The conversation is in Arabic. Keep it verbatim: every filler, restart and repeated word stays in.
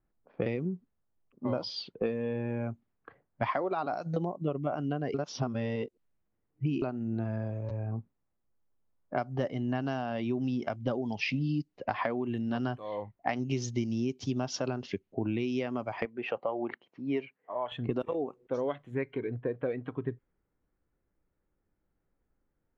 فاهم. اه. بس أه بحاول على قد ما اقدر بقى ان انا إيه، افهم آه، هي مثلا آه، ابدا ان انا يومي ابداه نشيط، احاول ان انا اه. انجز دنيتي مثلا في الكليه، ما بحبش اطول كتير اه عشان كده ت- هو. تروح تذاكر. انت انت انت كنت